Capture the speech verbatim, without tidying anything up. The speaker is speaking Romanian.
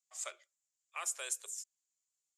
fel. Asta este